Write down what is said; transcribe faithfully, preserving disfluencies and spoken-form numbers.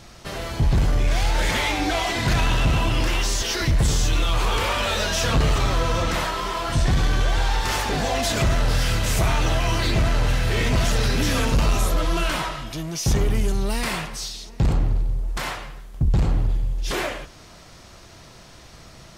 In the city of lights.